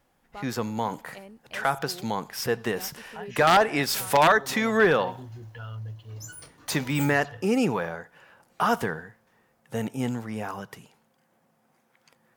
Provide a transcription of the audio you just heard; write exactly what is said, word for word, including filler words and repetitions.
he was a monk, a Trappist monk, said this: God is far too real to be met anywhere other than in reality.